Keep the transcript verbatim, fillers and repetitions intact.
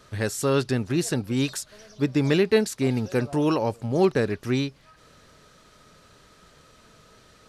has surged in recent weeks, with the militants gaining control of more territory